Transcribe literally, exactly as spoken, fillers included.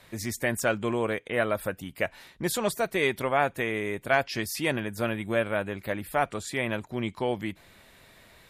resistenza al dolore e alla fatica. Ne sono state trovate tracce sia nelle zone di guerra del califfato sia in alcuni covi